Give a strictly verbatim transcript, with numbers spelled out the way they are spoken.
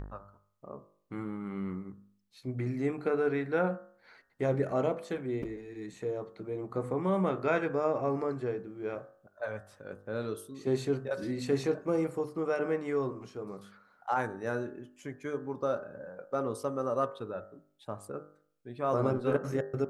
Hmm. Şimdi bildiğim kadarıyla ya bir Arapça bir şey yaptı benim kafamı ama galiba Almancaydı bu ya. Evet, evet, helal olsun. Şaşırt, şaşırtma infosunu vermen iyi olmuş ama. Aynen, yani çünkü burada e, ben olsam ben Arapça derdim şahsen. Çünkü Bana Almanca biraz yardım